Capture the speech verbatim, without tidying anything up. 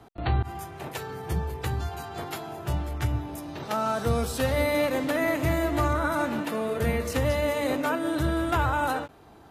আরশের মেহমান করেছেন আল্লাহ।